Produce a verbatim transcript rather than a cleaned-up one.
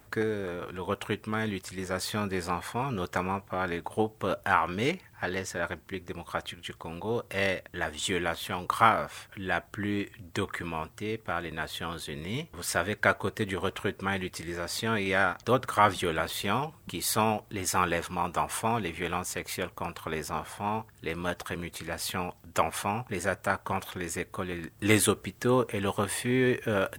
que le recrutement et l'utilisation des enfants, notamment par les groupes armés à l'est de la République démocratique du Congo, est la violation grave la plus documentée par les Nations Unies. Vous savez qu'à côté du recrutement et l'utilisation, il y a d'autres graves violations qui sont les enlèvements d'enfants, les violences sexuelles contre les enfants, les meurtres et mutilations d'enfants, les attaques contre les écoles et les hôpitaux et le refus euh,